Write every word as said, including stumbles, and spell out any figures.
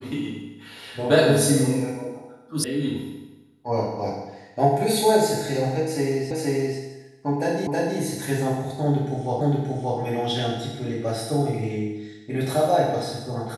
Oui. Donc heu, Ben, c'est tout c'est oui. Ouais, ouais. En plus, ouais, c'est très en fait, c'est c'est comme tu as dit, c'est très important de pouvoir de pouvoir mélanger un petit peu les passe-temps et les et le travail parce qu'un